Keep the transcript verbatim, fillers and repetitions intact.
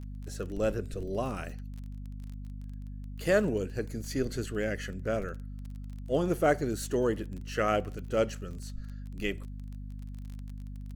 have led him to lie. Kenwood had concealed his reaction better. Only the fact that his story didn't jibe with the Dutchman's gave